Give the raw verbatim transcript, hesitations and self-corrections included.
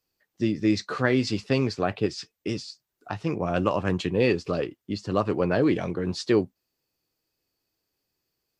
these these crazy things. Like it's it's I think why a lot of engineers like used to love it when they were younger and still